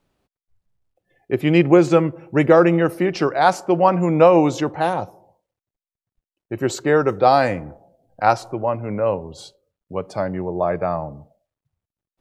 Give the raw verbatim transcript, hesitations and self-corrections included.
If you need wisdom regarding your future, ask the one who knows your path. If you're scared of dying, ask the one who knows what time you will lie down.